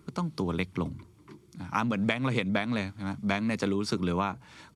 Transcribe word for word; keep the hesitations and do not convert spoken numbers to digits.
ก็ต้องตัวเล็กลงอ่าเหมือนแบงค์เราเห็นแบงค์เลยใช่ไหมแบงค์เนี่ยจะรู้สึกเลยว่า